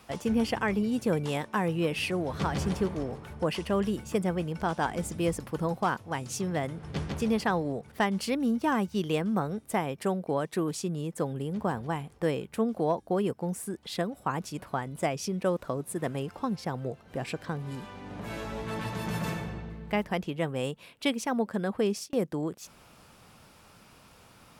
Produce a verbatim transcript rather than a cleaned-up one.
今天是二零一九年二月十五号星期五，我是周丽，现在为您报道 S B S 普通话晚新闻。今天上午，反殖民亚裔联盟在中国驻悉尼总领馆外对中国国有公司神华集团在新州投资的煤矿项目表示抗议。该团体认为这个项目可能会亵渎